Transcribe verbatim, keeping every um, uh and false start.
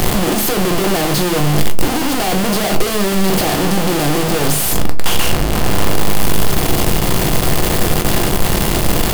isi obodo Naijiria. Ndị bi na Abuja enweghị ka ndị bi na Lagos.